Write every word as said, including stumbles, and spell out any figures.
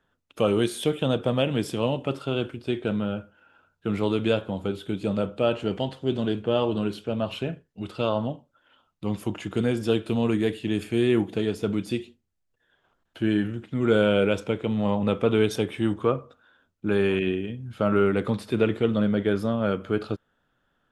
Enfin, oui, c'est sûr qu'il y en a pas mal, mais c'est vraiment pas très réputé comme, euh, comme genre de bière, quoi, en fait. Parce que tu en as pas, tu vas pas en trouver dans les bars ou dans les supermarchés, ou très rarement. Donc, il faut que tu connaisses directement le gars qui les fait ou que tu ailles à sa boutique. Puis, vu que nous, la, la SPA, comme on n'a pas de S A Q ou quoi, les, enfin, le- la quantité d'alcool dans les magasins euh, peut être.